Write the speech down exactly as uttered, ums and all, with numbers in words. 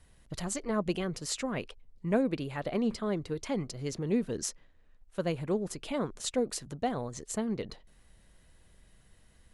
But as it now began to strike, nobody had any time to attend to his manoeuvres, for they had all to count the strokes of the bell as it sounded.